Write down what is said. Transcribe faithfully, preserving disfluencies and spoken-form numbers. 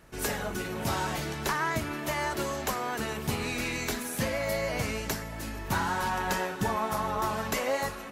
Tell me why I never wanna hear you say I want it.